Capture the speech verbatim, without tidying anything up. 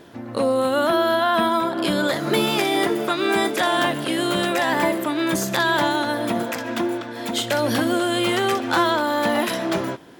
Oh, you let me in from the dark. You were right from the start. Show who you are.